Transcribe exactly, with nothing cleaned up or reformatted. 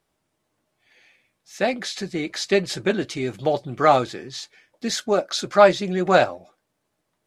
Thanks to the extensibility of modern browsers, this works surprisingly well.